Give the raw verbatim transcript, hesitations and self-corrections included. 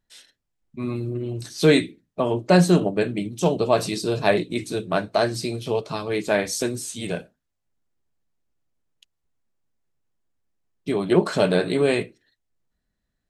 嗯，所以哦，但是我们民众的话，其实还一直蛮担心说它会在升息的。有有可能，因为